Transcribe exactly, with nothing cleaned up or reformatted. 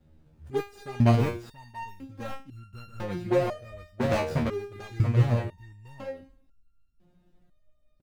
with somebody, with somebody that you don't know as well, about somebody that you know.